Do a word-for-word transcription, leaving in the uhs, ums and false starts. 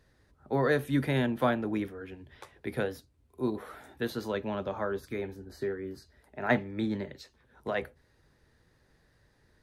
Or if you can, find the Wii version, because, ooh, this is like one of the hardest games in the series, and I mean it. Like,